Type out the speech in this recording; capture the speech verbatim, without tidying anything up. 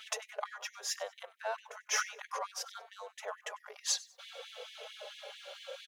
take an arduous and embattled retreat across unknown territories.